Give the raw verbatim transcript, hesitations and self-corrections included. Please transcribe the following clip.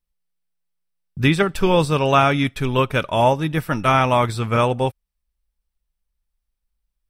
These are tools that allow you to look at all the different dialogues available.